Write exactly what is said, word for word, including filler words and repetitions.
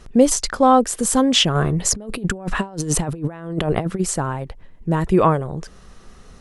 Mist clogs the sunshine, smoky dwarf houses have we round on every side. Matthew Arnold.